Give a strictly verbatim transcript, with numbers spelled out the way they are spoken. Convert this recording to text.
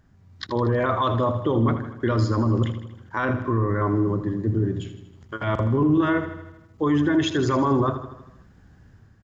Oraya adapte olmak biraz zaman alır. Her programın modeli de böyledir. Bunlar o yüzden işte zamanla